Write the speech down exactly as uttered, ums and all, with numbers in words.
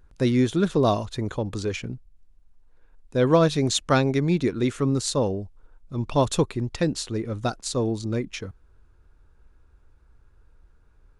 They used little art in composition. Their writing sprang immediately from the soul and partook intensely of that soul's nature.